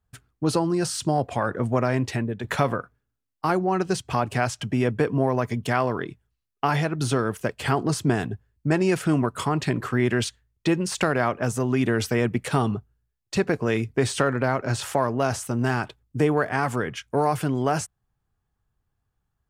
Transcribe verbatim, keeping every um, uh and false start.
was only a small part of what I intended to cover. I wanted this podcast to be a bit more like a gallery. I had observed that countless men, many of whom were content creators, didn't start out as the leaders they had become. Typically, they started out as far less than that. They were average, or often less